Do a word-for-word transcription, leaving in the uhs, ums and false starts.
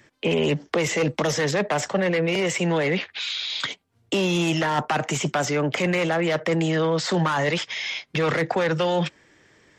eh, pues el proceso de paz con el eme diecinueve y la participación que en él había tenido su madre. Yo recuerdo